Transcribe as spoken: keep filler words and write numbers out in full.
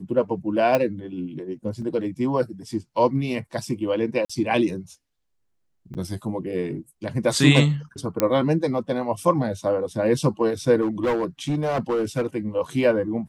cultura popular, en el, en el consciente colectivo, es decir, ovni es casi equivalente a decir aliens. Entonces como que la gente asume sí. eso, pero realmente no tenemos forma de saber. O sea, eso puede ser un globo chino, puede ser tecnología de algún